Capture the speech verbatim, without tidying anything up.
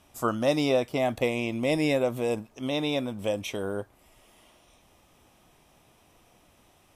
for many a campaign, many an event, many an adventure.